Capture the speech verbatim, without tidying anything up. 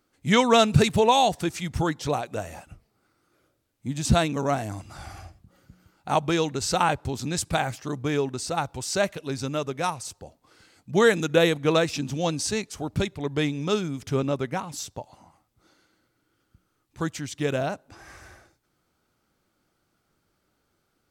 You'll run people off if you preach like that. You just hang around. I'll build disciples, and this pastor will build disciples. Secondly is another gospel. We're in the day of Galatians one six where people are being moved to another gospel. Preachers get up.